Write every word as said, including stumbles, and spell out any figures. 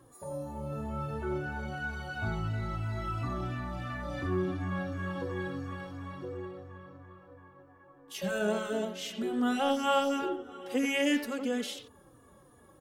چشم من پی تو گشت